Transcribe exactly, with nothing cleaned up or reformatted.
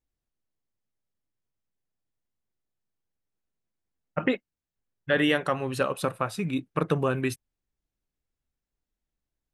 Tapi dari yang kamu bisa observasi, Gi, pertumbuhan bisnis